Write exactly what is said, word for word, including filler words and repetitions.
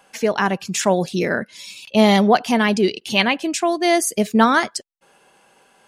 feel out of control here. And what can I do? Can I control this? If not,